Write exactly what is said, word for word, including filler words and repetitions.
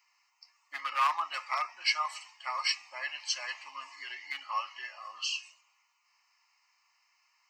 Im Rahmen der Partnerschaft tauschten beide Zeitungen ihre Inhalte aus.